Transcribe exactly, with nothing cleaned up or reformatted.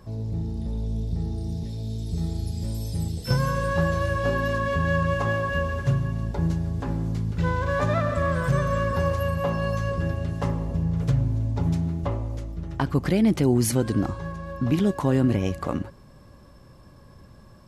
Ako krenete uzvodno, bilo kojom rekom,